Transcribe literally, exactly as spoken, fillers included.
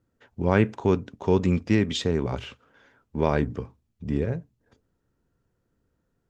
Vibe code- coding diye bir şey var. Vibe diye.